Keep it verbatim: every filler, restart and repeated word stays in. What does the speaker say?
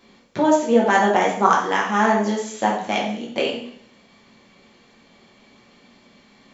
Supposed to be her mother, but it's not lah, huh? It's just some family thing.